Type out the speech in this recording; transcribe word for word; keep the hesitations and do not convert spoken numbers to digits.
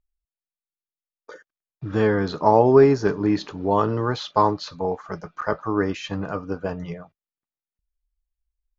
There is always at least one responsible for the preparation of the venue.